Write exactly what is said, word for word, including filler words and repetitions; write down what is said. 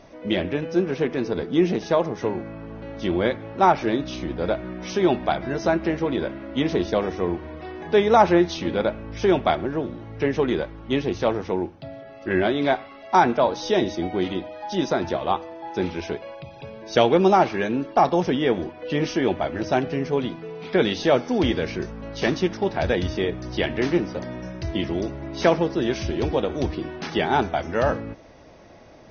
免征增值税政策的应税销售收入，仅为纳税人取得的适用百分之三征收率的应税销售收入。对于纳税人取得的适用百分之五征收率的应税销售收入，仍然应该按照现行规定计算缴纳增值税。小规模纳税人大多数业务均适用百分之三征收率，这里需要注意的是前期出台的一些减征政策，比如销售自己使用过的物品减按百分之二。